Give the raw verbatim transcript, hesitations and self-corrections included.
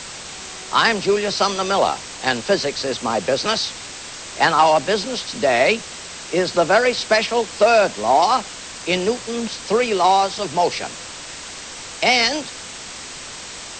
I'm Julius Sumner Miller, and physics is my business. And our business today is the very special third law in Newton's three laws of motion. And